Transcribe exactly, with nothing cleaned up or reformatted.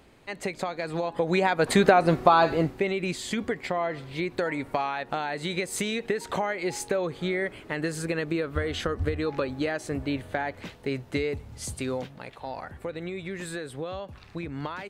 and TikTok as well. But we have a two thousand five Infiniti Supercharged G thirty-five. Uh, as you can see, this car is still here, and this is going to be a very short video, but yes, indeed fact, they did steal my car. For the new users as well, we might